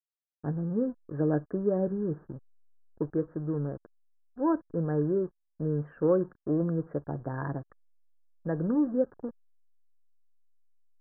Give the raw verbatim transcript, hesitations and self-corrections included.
а на ней золотые орехи. Купец и думает: вот и моей меньшой умнице подарок. Нагнул ветку